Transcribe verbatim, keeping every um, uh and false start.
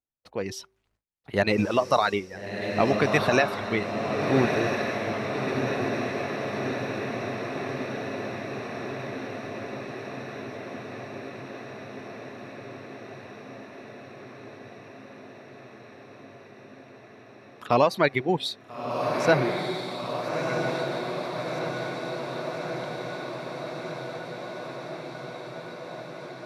كويسة، يعني ال اللي أقدر عليه يعني، أو ممكن دي نخلّيها في يومين. قُل، قُل. خلاص ما تجيبوش، سهلة.